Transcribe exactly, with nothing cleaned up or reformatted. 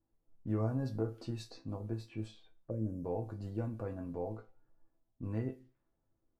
Johannes Baptist Norbertus Pijnenborg, dit Jan Pijnenborg, naît